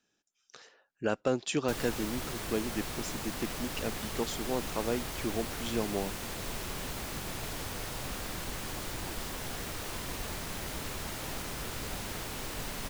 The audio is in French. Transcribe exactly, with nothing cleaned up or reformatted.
La peinture académique employait des procédés techniques impliquant souvent un travail durant plusieurs mois.